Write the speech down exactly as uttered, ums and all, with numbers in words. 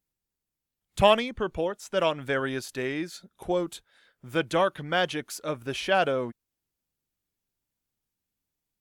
Tawny purports that on various days, quote, the dark magics of the shadow